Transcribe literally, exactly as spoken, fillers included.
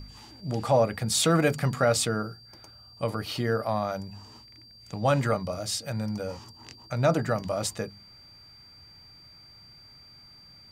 we'll call it a conservative compressor over here on the one drum bus, and then the another drum bus that